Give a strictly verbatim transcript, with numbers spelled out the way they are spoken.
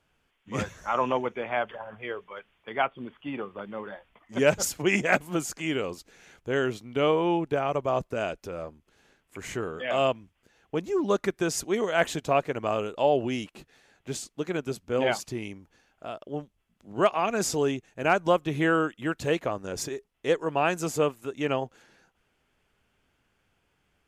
But I don't know what they have down here, but they got some mosquitoes. I know that. Yes, we have mosquitoes. There's no doubt about that, um, for sure. Yeah. Um, when you look at this, we were actually talking about it all week, just looking at this Bills yeah. team. Uh, when, honestly, and I'd love to hear your take on this, it, it reminds us of, the, you know,